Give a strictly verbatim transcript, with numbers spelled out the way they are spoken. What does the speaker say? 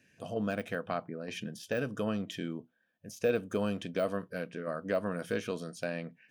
the whole Medicare population, instead of going to instead of going to government uh, to our government officials and saying,